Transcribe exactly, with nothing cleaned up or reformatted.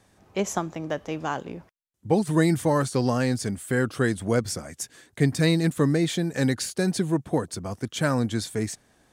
is something that they value. Both Rainforest Alliance and Fairtrade's websites contain information and extensive reports about the challenges faced.